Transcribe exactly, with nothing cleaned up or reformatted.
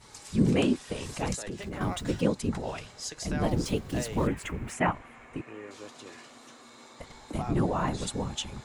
You may think I speak now to the guilty boy, and let him take these words to himself. That no eye was watching.